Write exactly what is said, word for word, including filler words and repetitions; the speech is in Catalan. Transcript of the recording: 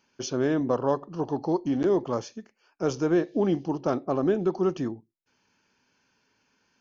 El renaixement, barroc, rococó i neoclàssic esdevé un important element decoratiu.